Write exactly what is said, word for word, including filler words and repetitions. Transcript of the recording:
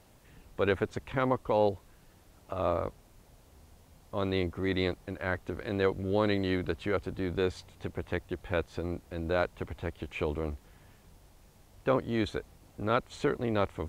But if it's a chemical uh, on the ingredient and active, and they're warning you that you have to do this to protect your pets and, and that to protect your children, don't use it. Not, certainly not for